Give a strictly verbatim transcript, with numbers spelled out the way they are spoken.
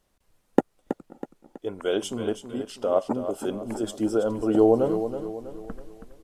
In welchen Mitgliedstaaten befinden sich diese Embryonen?